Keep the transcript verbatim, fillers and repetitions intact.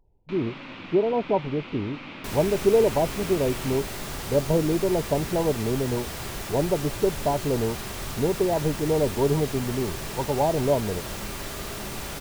కిరాణా shop వ్యక్తి వంద కిలోల బాస్మతి రైస్ను, డెబ్బై లీటర్ల సన్ఫ్లవర్ నూనెను, వంద బిస్కెట్ ప్యాక్లను, నూట యాభై కిలోల గోధుమ పిండిని ఒక వారంలో అమ్మాను.